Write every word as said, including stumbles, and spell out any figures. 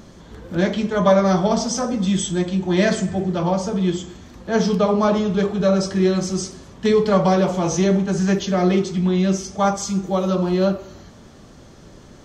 Né? Quem trabalha na roça sabe disso, né? Quem conhece um pouco da roça sabe disso. É ajudar o marido, é cuidar das crianças, tem o trabalho a fazer, muitas vezes é tirar leite de manhã, quatro, cinco horas da manhã.